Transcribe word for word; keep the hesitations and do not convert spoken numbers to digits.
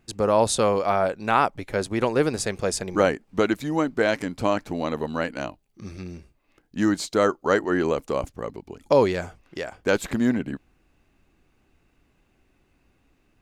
but also uh, not because we don't live in the same place anymore. Right. But if you went back and talked to one of them right now, mm-hmm. you would start right where you left off probably. Oh, yeah. Yeah. That's community.